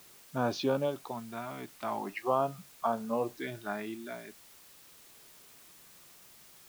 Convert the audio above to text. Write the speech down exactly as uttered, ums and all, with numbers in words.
Nació en el condado de Taoyuan, al norte de la isla de Taiwán.